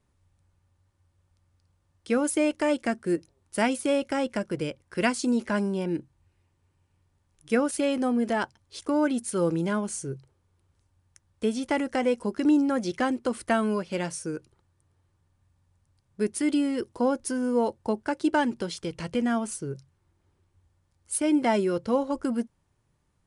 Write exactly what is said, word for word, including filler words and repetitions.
行政改革、財政改革で暮らしに還元。行政の無駄・非効率を見直す。デジタル化で国民の時間と負担を減らす。物流・交通を国家基盤として立て直す。仙台を東北部